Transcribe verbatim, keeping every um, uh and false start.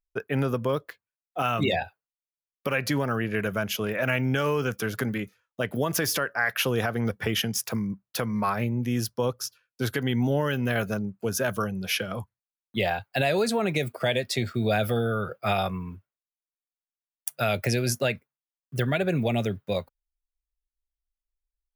the end of the book. Um, yeah. But I do want to read it eventually. And I know that there's going to be, like, once I start actually having the patience to to mine these books, there's going to be more in there than was ever in the show. Yeah. And I always want to give credit to whoever, um, uh, because it was like, there might have been one other book.